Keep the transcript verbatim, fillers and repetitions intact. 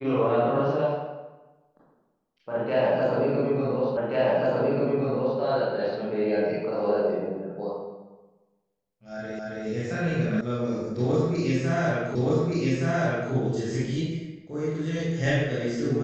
लोग हैं थोड़ा सा। पर क्या रहता कभी कभी कोई दोस्त पर क्या रहता कभी कभी कोई दोस्त आ जाता है इसमें, फिर यार दिक्कत हो जाती है फिर मेरे को। अरे ऐसा नहीं करना, मतलब दोस्त भी ऐसा रखो, दोस्त भी ऐसा रखो जैसे कि कोई तुझे हेल्प करे, इससे